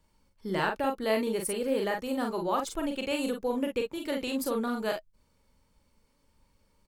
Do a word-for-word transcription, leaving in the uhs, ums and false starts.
லேப்டாப்ல நீங்க செய்யற எல்லாத்தையும் நாங்க வாட்ச் பண்ணிக்கிட்டே இருப்போம்னு டெக்னிக்கல் டீம் சொன்னாங்க.